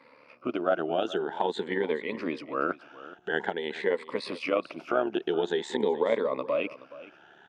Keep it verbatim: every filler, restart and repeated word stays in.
who the rider was or how severe their injuries were. Barron County Sheriff Chris Fitzgerald confirmed it was a single rider on the bike.